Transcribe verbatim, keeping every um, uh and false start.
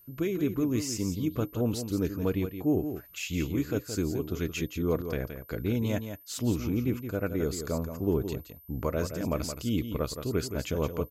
Бейли был из семьи потомственных моряков, чьи выходцы вот уже четвертое поколение служили в Королевском флоте, бороздя морские просторы сначала под